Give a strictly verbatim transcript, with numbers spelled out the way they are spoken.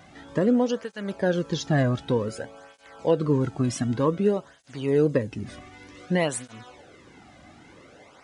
Da li možete da mi kažete šta je ortoza? Odgovor koji sam dobio bio je ubedljiv. Ne znam.